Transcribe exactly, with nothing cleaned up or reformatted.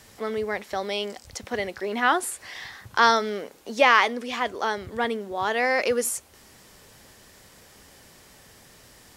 when we weren't filming to put in a greenhouse. Um, yeah, and we had um, running water. It was